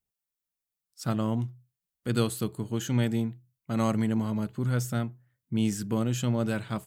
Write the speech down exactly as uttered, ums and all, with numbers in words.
سلام، به داستاکو خوش اومدین. من آرمین محمدپور هستم، میزبان شما در هفتاد